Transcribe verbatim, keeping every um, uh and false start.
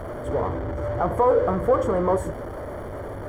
Unfortunately, most